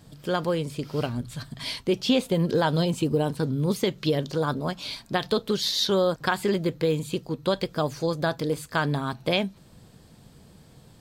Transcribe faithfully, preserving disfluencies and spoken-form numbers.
la voi în siguranță. Deci este la noi în siguranță, nu se pierd la noi, dar totuși casele de pensii, cu toate că au fost datele scanate,